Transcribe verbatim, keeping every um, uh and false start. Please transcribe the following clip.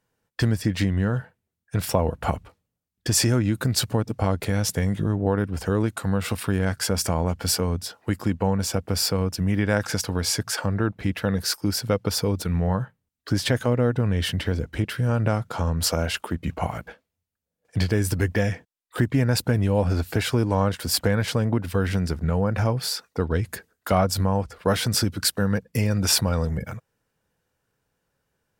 Timothy G. Muir, and Flower Pup. To see how you can support the podcast and get rewarded with early commercial-free access to all episodes, weekly bonus episodes, immediate access to over six hundred Patreon-exclusive episodes, and more, please check out our donation tiers at patreon.com slash creepypod. And today's the big day. Creepy en Español has officially launched with Spanish-language versions of No End House, The Rake, God's Mouth, Russian Sleep Experiment, and The Smiling Man.